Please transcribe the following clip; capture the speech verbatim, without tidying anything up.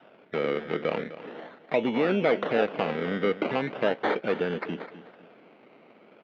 the, the dome. I'll begin by clarifying the complex identity